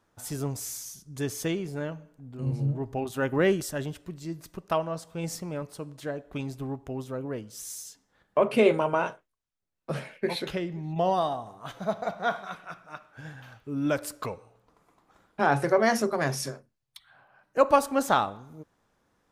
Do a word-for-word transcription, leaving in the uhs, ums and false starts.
Season dezesseis, né, do uhum. RuPaul's Drag Race, a gente podia disputar o nosso conhecimento sobre drag queens do RuPaul's Drag Race. Ok, mamá. Ok, mamá. Let's go. Ah, você começa ou começa? Eu posso começar.